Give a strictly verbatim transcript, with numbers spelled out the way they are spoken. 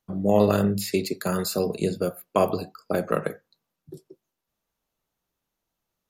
Moreland City Council is the public library.